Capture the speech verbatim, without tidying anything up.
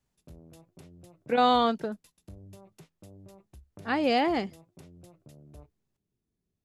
Pronto. Ah, é?